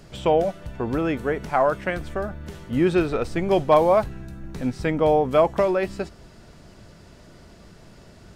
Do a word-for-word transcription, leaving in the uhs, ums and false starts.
sole for really great power transfer. Uses a single B O A and single Velcro lace system.